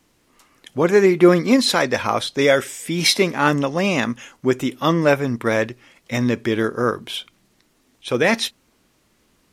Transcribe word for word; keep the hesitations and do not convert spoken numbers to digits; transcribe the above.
What are they doing inside the house? They are feasting on the lamb with the unleavened bread and the bitter herbs. So that's